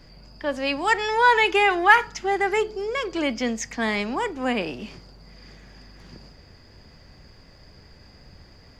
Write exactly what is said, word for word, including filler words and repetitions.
Because we wouldn't want to get whacked with a big negligence claim, would we?